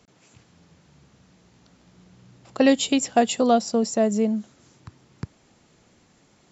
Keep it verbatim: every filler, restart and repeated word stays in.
включить хочу лосось один